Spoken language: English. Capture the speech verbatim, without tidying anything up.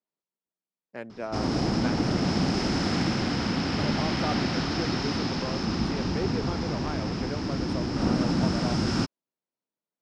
And uh, off topic, have you been to visit LeBron's museum? Maybe if I'm in Ohio, which I don't find myself in Ohio all that often.